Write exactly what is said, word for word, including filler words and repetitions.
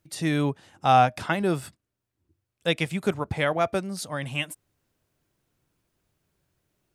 to uh, kind of like if you could repair weapons or enhance